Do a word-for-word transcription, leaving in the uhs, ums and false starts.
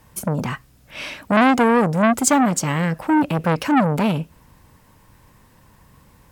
있습니다. 오늘도 눈 뜨자마자 콩 앱을 켰는데